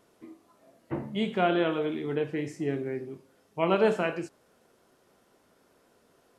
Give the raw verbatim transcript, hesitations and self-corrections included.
ഈ കാലയളവിൽ ഇവിടെ ഫേസ് ചെയ്യാൻ കഴിഞ്ഞു. വളരെ സാറ്റിസ്ഫൈ